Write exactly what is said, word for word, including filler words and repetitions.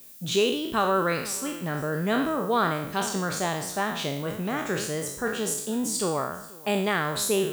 J D Power ranks Sleep Number number one in customer satisfaction with mattresses purchased in-store. And now save